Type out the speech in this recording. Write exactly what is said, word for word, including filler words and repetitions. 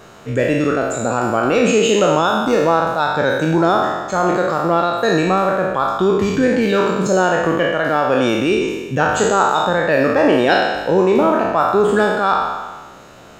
වැඩි දුරටත් සඳහන් වන්නේ විශේෂයෙන්ම මාධ්‍ය වාර්තා කර තිබුණා චාමික කරුණාරත්න නිමාවටපත් වූ टी ट्वेंटी ලෝක කුසලාන ක්‍රිකට් තරගාවලියේදී දක්ෂතා අතරට නොපැමිණියත් ඔහු නිමාවටපත් වූ ශ්‍රී ලංකා